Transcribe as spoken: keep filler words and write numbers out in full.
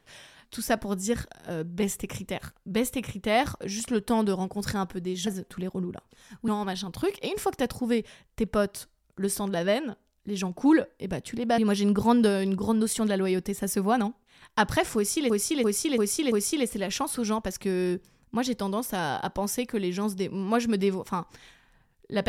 Tout ça pour dire, euh, baisse tes critères. Baisse tes critères, juste le temps de rencontrer un peu des gens, tous les relous là. Ou non, machin truc. Et une fois que t'as trouvé tes potes, le sang de la veine, les gens cool, et bah tu les bats. Moi j'ai une grande, une grande notion de la loyauté, ça se voit, non ? Après, faut aussi, faut aussi, faut aussi, faut aussi, faut aussi laisser la chance aux gens, parce que moi j'ai tendance à, à penser que les gens se dé... Moi je me dévoue... Enfin, la